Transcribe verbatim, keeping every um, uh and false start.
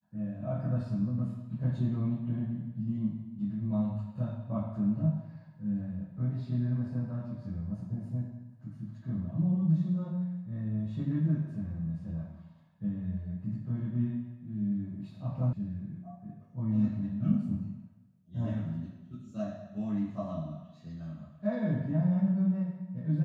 Ee, arkadaşlarımla basit birkaç elektronik dönebileyim gibi bir mantıkta baktığımda e, böyle şeyleri mesela daha çok seviyorum. Masa tenisine sık sık çıkıyorum. Ama onun dışında e, şeyleri de severim mesela. E, gidip böyle bir e, işte Atlant e, oyunu biliyor musun? Biliyorum, biliyorum. Çok güzel bowling falan var, şeyler var. Evet, yani hani böyle e, özellikle